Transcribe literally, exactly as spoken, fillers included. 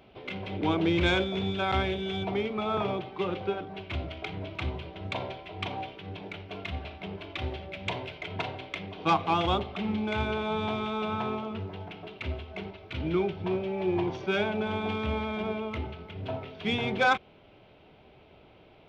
ومن العلم ما قتل فحرقنا نفوسنا في جحيم